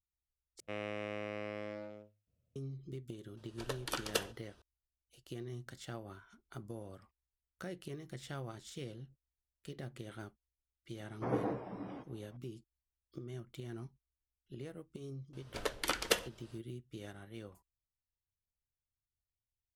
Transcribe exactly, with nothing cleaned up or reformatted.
Piny bedo digri piero adek i kine kacawa aboro, ka i kine kacawa acel ki dakika piero angwen wiye abic me otyeno lyero piny bidok i digri piero aryo.